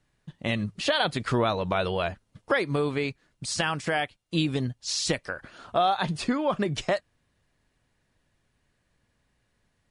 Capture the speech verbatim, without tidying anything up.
And shout out to Cruella, by the way. Great movie. Soundtrack, even sicker. Uh, I do want to get